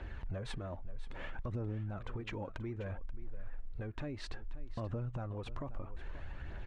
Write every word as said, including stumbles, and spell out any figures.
No smell, other than that which ought to be there. No taste, other than was proper.